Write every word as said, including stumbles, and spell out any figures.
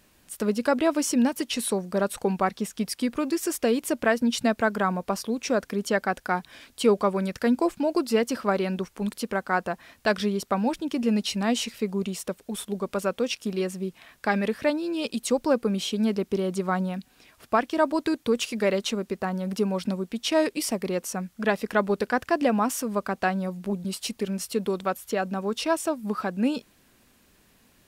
пятнадцатого декабря в восемнадцать часов в городском парке «Скитские пруды» состоится праздничная программа по случаю открытия катка. Те, у кого нет коньков, могут взять их в аренду в пункте проката. Также есть помощники для начинающих фигуристов, услуга по заточке лезвий, камеры хранения и теплое помещение для переодевания. В парке работают точки горячего питания, где можно выпить чаю и согреться. График работы катка для массового катания в будни с четырнадцати до двадцати одного часа, в выходные